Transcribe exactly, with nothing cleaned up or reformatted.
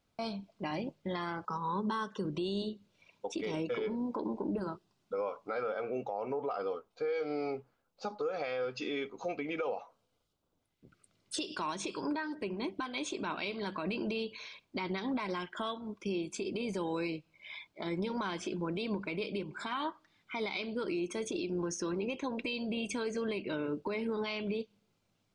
Ê, đấy là có ba kiểu đi, Ok, chị thấy thế cũng cũng cũng được. được rồi, nãy giờ em cũng có nốt lại rồi. Thế sắp tới hè chị cũng không tính đi đâu à? Chị có, chị cũng đang tính đấy. Ban nãy chị bảo em là có định đi Đà Nẵng, Đà Lạt không? Thì chị đi rồi. Ờ, nhưng mà chị muốn đi một cái địa điểm khác. Hay là em gợi ý cho chị một số những cái thông tin đi chơi du lịch ở quê hương em đi.